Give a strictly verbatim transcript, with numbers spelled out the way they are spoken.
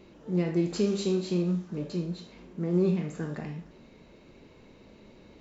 ya they change change change they change many handsome guy